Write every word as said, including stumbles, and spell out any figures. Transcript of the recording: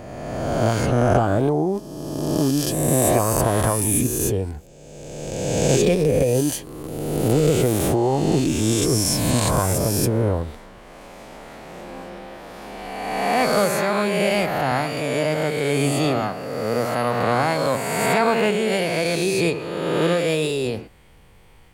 Hallo und zweitausendsiebzehn. Jede Band fängt vor, um uns frei anzuhören. Siamo per vivere felici uno dei